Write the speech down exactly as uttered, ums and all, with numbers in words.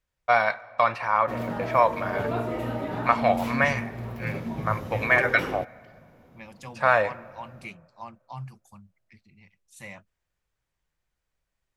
ว่าตอนเช้าเนี่ยมันจะชอบมามาหอมแม่อืมมาปลุกแม่แล้วกันหอมแมวเจ้าใช่ อ้อนอ้อนเก่งอ้อนอ้อนทุกคนไอ้เนี่ยแสบ